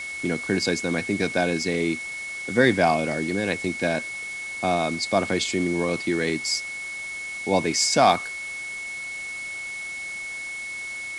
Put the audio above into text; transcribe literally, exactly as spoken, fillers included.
you know, criticize them. I think that that is a, a very valid argument. I think that um, Spotify streaming royalty rates, while they suck,